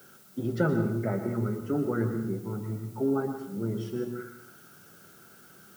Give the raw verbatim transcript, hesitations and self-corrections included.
仪仗名改编为中国人民解放军公安警卫师。